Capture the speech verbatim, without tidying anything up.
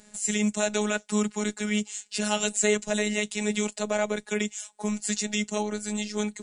سلیم په دولت تور پورې کوي چې هغه څه یې په لیلیه کې نه دي ورته برابر کړي، کوم څه چې دوی په ورځني ژوند کې